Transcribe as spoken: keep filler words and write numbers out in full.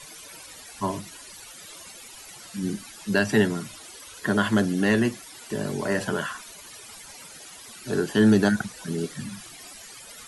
اه. م. ده سينما. كان احمد مالك آه، وآية سماحة. الفيلم ده يعني